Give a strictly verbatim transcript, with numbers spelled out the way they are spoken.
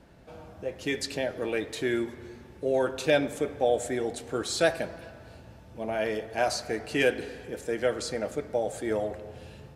that kids can't relate to, or ten football fields per second. When I ask a kid if they've ever seen a football field